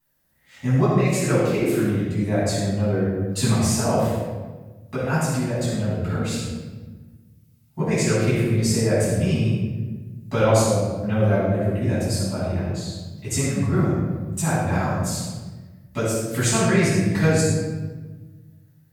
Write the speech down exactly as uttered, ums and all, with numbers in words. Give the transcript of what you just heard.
And what makes it okay for me to do that to another, to myself, but not to do that to another person? What makes it okay for me to say that to me, but also know that I would never do that to somebody else? It's incongruent. It's out of balance. But for some reason, because